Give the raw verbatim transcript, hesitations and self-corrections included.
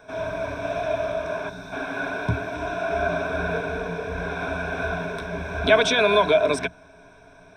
Я бы честно много разговаривал.